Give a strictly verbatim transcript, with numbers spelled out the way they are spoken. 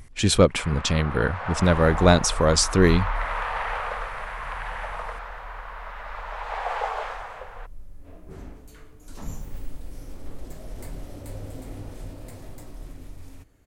She swept from the chamber, with never a glance for us three.